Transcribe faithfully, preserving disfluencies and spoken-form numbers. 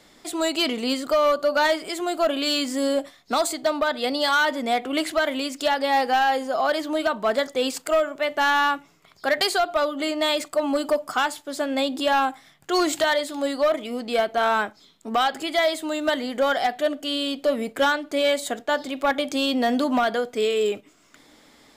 इस मूवी की रिलीज को तो गाइज इस मूवी को रिलीज नौ सितंबर यानी आज नेटफ्लिक्स पर रिलीज किया गया है गाइज। और इस मूवी का बजट तेईस करोड़ रुपए था। क्रिटिक्स और पब्लिक ने इसको मूवी को खास पसंद नहीं किया, टू स्टार इस मूवी को रिव्यू दिया था। बात की जाए इस मूवी में लीड और एक्टर की तो विक्रांत थे, श्रद्धा त्रिपाठी थी, नंदू माधव थे।